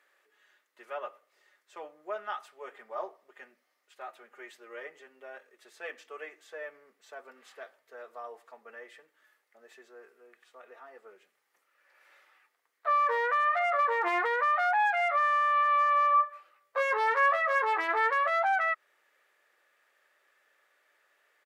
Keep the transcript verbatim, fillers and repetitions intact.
develop. So when that's working well, we can start to increase the range, and uh, it's the same study, same seven-stepped uh, valve combination, and this is a, a slightly higher version.